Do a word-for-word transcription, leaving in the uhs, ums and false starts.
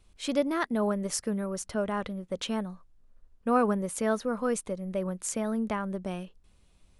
She did not know when the schooner was towed out into the channel, nor when the sails were hoisted and they went sailing down the bay.